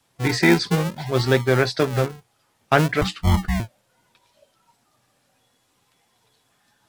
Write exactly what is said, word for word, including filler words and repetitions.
The salesman was like the rest of them, untrustworthy.